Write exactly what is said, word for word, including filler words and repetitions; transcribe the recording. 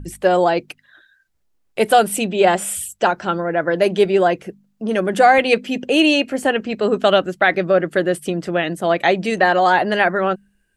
the like, it's on C B S dot com or whatever. They give you like, you know, majority of people, eighty-eight percent of people who filled out this bracket voted for this team to win. So like I do that a lot. And then everyone